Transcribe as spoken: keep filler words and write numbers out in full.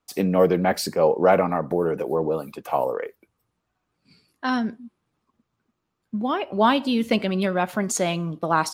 in northern Mexico, right on our border, that we're willing to tolerate. Um, why, why do you think, I mean, you're referencing the last